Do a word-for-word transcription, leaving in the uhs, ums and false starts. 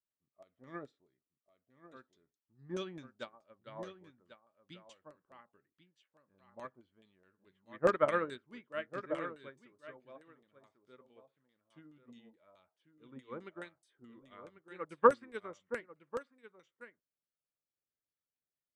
uh, generously, uh, generously purchased millions do of dollars millions worth of beachfront property, beachfront in Martha's Vineyard, which we heard about earlier this week, right? Heard about earlier this week, right? They were the place that was hospitable to the uh, illegal immigrants who, uh, you know, diversity is our strength. You know, diversity is our strength.